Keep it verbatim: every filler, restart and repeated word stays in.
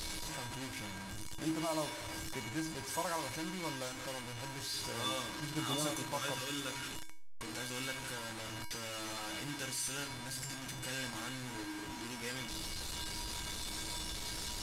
انت بقى لو بتتفرج على الافلام دي ولا انت ما بتحبش تشغل دماغك تفكر؟ كنت عايز اقول لك كنت عايز اقول لك انت انترستيلر الناس كتير بتتكلم عنه وبيقولوا جامد.